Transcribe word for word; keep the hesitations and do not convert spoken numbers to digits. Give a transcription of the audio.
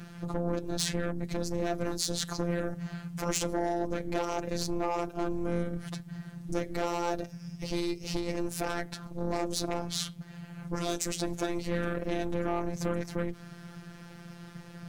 witness here because the evidence is clear. First of all, that God is not unmoved, that God, he, he in fact loves us. Real interesting thing here in Deuteronomy thirty-three.